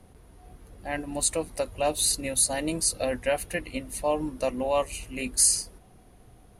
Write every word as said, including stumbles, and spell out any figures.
And most of the club's new signings were drafted in from the lower leagues.